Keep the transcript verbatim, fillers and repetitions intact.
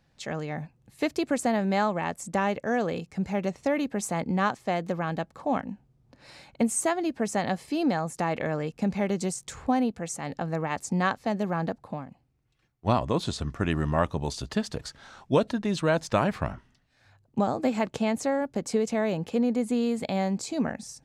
earlier, fifty percent of male rats died early compared to thirty percent not fed the Roundup corn. And seventy percent of females died early compared to just twenty percent of the rats not fed the Roundup corn. Wow, those are some pretty remarkable statistics. What did these rats die from? Well, they had cancer, pituitary and kidney disease, and tumors.